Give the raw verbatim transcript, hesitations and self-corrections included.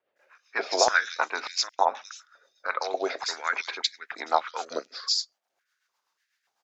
his life and his path had always provided him with enough omens.